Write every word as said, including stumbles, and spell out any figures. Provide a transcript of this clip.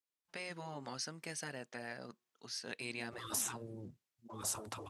पे वो मौसम कैसा रहता है उ उस एरिया में? मौसम मौसम तो